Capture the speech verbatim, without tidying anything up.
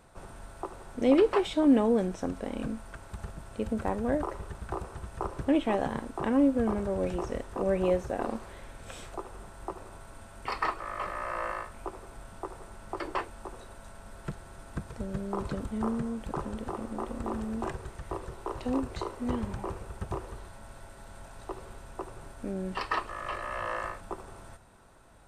Maybe if I show Nolan something. Do you think that'd work? Let me try that. I don't even remember where he's at, where he is though. Don't know. Don't know. Don't know. Hmm.